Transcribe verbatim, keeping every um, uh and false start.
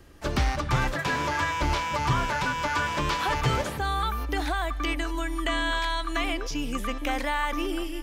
चीज करारी